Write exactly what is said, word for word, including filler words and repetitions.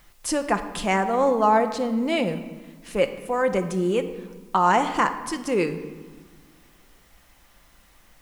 Took a kettle large and new, fit for the deed I had to do.